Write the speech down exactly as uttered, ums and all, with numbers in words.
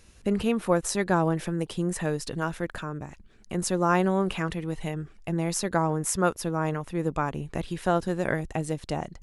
Then came forth Sir Gawain from the king's host, and offered combat. And Sir Lionel encountered with him, and there Sir Gawain smote Sir Lionel through the body, that he fell to the earth as if dead.